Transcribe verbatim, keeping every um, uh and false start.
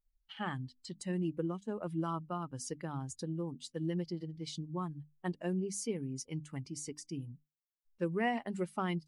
Hand to Tony Bellotto of La Barba Cigars to launch the limited edition one and only series in twenty sixteen. The rare and refined